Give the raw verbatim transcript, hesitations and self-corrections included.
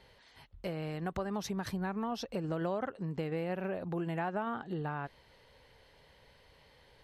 Eh, no podemos imaginarnos el dolor de ver vulnerada la